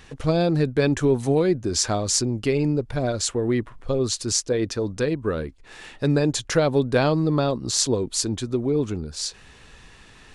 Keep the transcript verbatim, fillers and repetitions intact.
The plan had been to avoid this house and gain the pass where we proposed to stay till daybreak, and then to travel down the mountain slopes into the wilderness.